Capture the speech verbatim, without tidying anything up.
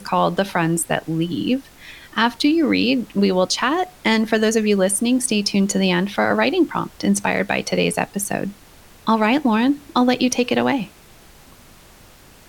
called The Friends That Leave. After you read, we will chat. And for those of you listening, stay tuned to the end for a writing prompt inspired by today's episode. All right, Lauren, I'll let you take it away.